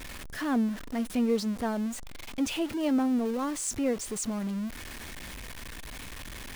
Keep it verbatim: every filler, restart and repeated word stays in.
Come, my fingers and thumbs, and take me among the lost spirits this morning.